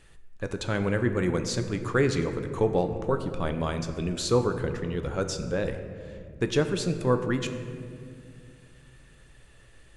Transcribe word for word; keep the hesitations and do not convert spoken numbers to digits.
At the time when everybody went simply crazy over the cobalt and porcupine mines of the new silver country near the Hudson Bay, the Jefferson Thorpe reached